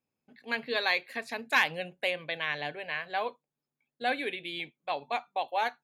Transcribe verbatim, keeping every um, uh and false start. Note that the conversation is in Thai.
มันคืออะไร ค ฉันจ่ายเงินเต็มไปนานแล้วด้วยนะ แล้ว แล้วอยู่ดี ๆ แบบว่า บอกว่า